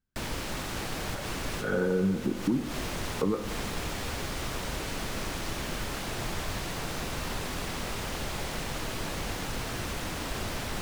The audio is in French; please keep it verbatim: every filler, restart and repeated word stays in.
Euh, oui. Ah bah.